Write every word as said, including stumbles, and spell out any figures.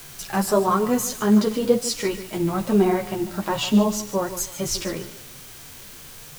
as the longest undefeated streak in North American professional sports history.